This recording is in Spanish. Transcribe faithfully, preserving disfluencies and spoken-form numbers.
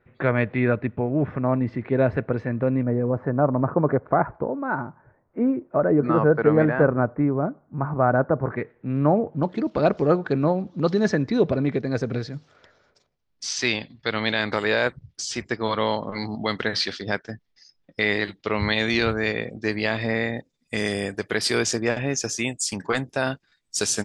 Qué metida, tipo, uff, no, ni siquiera se presentó ni me llevó a cenar, nomás como que, ¡faz, toma! Y ahora yo quiero No, saber si pero hay mira, alternativa más barata porque no, no quiero pagar por algo que no, no tiene sentido para mí que tenga ese precio. sí, pero mira, en realidad sí te cobró un buen precio, fíjate. El promedio de, de viaje, eh, de precio de ese viaje es así, cincuenta,